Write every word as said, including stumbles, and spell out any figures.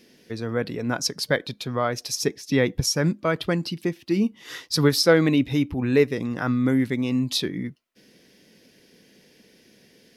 already, and that's expected to rise to sixty-eight percent by twenty fifty. So with so many people living and moving into